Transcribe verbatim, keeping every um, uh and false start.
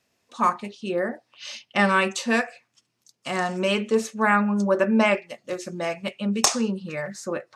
pocket here, and I took and made this round one with a magnet. There's a magnet in between here, so it